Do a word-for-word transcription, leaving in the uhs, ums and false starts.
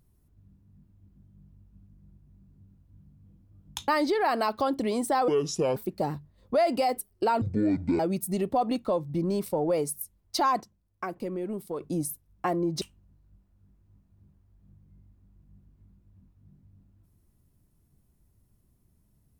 Nigeria na country inside West Africa wey get land border with the Republic of Benin for west, Chad and Cameroon for east, and Niger.